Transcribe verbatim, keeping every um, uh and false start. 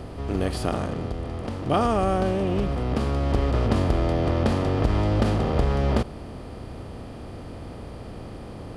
next time. Bye.